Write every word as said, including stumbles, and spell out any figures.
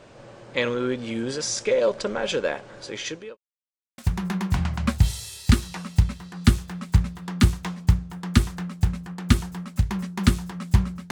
and we would use a scale to measure that. So you should be able